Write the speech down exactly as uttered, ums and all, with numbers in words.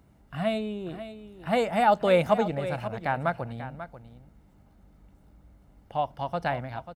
ให้ให้ให้เอาตัวเองเข้าไปอยู่ในสถานการณ์มากกว่านี้พอพอเข้าใจไหมครับ